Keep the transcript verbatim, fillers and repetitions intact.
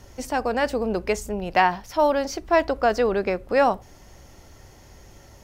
비슷하거나 조금 높겠습니다. 서울은 십팔 도까지 오르겠고요.